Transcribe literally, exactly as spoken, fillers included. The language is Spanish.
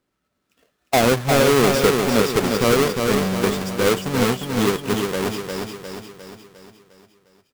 Ha dejado de ser comercializado en los Estados Unidos y otros países.